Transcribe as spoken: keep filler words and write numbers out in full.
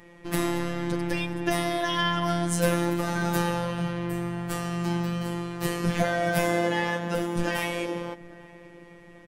To think that I was above the hurt and the pain.